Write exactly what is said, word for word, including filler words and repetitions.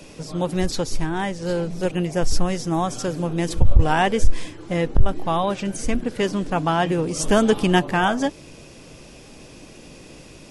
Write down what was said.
Os movimentos sociais, as organizações nossas, movimentos populares, é, pela qual a gente sempre fez um trabalho estando aqui na casa.